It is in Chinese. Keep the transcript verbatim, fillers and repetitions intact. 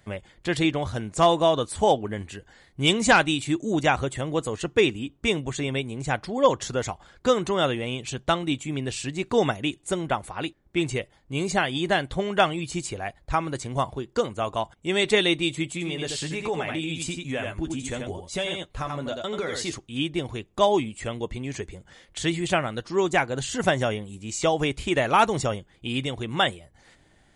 因为这是一种很糟糕的错误认知。宁夏地区物价和全国走势背离，并不是因为宁夏猪肉吃得少，更重要的原因是当地居民的实际购买力增长乏力，并且宁夏一旦通胀预期起来，他们的情况会更糟糕，因为这类地区居民的实际购买力预期远不及全国，相应他们的恩格尔系数一定会高于全国平均水平，持续上涨的猪肉价格的示范效应以及消费替代拉动效应一定会蔓延。